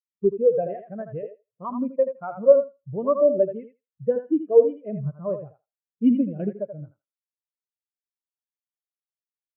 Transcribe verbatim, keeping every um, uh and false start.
ᱯᱟᱹᱛᱭᱟᱹᱣ ᱫᱟᱲᱮᱭᱟᱜ ᱠᱟᱱᱟ ᱡᱮ ᱟᱢ ᱢᱤᱫᱴᱮᱱ ᱥᱟᱫᱷᱟᱨᱚᱱ ᱵᱚᱱᱚᱫᱚᱞ ᱞᱟᱹᱜᱤᱫ ᱡᱟᱹᱥᱛᱤ ᱠᱟᱹᱣᱰᱤ ᱮᱢ ᱦᱟᱛᱟᱣ ᱮᱫᱟ। ᱤᱧ ᱫᱩᱧ ᱟᱹᱲᱤᱥ ᱟᱠᱟᱱᱟ।